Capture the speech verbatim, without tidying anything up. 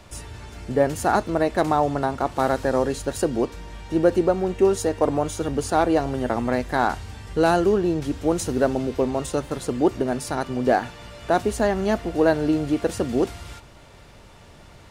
Dan saat mereka mau menangkap para teroris tersebut, tiba-tiba muncul seekor monster besar yang menyerang mereka. Lalu Lin Ji pun segera memukul monster tersebut dengan sangat mudah. Tapi sayangnya pukulan Lin Ji tersebut